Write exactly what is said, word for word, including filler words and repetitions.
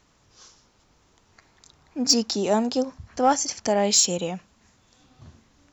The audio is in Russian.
дикий ангел двадцать вторая серия